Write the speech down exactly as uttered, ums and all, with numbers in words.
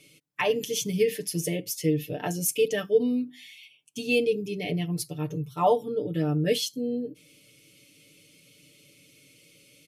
eigentlich eine Hilfe zur Selbsthilfe. Also es geht darum, diejenigen, die eine Ernährungsberatung brauchen oder möchten,